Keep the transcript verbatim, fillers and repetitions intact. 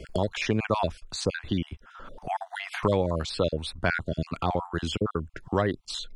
auction it off, said he, or we throw ourselves back on our reserved rights.